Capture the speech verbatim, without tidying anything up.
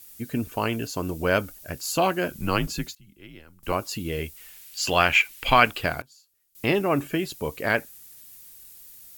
You can find us on the web at saga nine sixty a m dot c a slash podcasts and on Facebook at